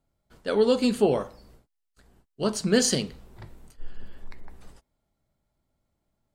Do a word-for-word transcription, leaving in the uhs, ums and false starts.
that we're looking for. What's missing?